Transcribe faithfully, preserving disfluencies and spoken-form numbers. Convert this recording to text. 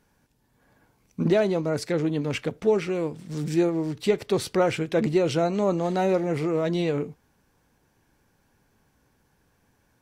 Я о нем расскажу немножко позже. Те, кто спрашивает, а где же оно, но, наверное, они